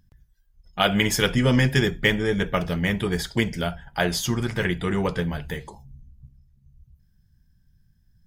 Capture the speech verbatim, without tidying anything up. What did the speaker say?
Administrativamente depende del departamento de Escuintla, al sur del territorio guatemalteco.